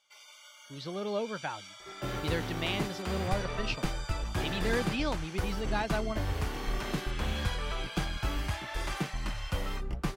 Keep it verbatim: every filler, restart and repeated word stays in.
who's a little overvalued. Maybe their demand is a little artificial. Maybe they're a deal. Maybe these are the guys I want to